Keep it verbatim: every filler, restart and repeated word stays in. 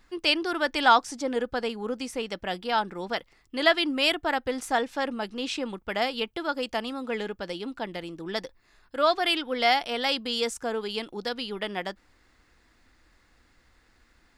தென் துருவத்தில் oxygen இருப்பதை உறுதி செய்த பிரக்யான் ரோவர் நிலவின் மேற்பரப்பில் சல்பர், மக்னீசியம் உட்பட எட்டு வகை தனிமங்கள் இருப்பதையும் கண்டறிந்துள்ளது. ரோவரில் உள்ள எல் ஐ பி எஸ் கருவியின் உதவியுடன் நட